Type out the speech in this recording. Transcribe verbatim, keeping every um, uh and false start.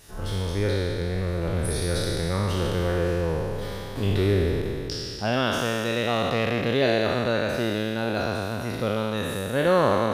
Además, el delegado territorial de la Junta de Castilla y León, Francisco Hernández Herrero,